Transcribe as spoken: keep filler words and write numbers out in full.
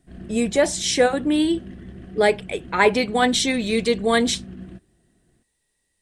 you just showed me, like I did one shoe, you did one shoe.